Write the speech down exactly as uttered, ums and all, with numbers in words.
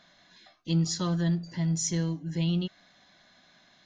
In southern Pennsylvania,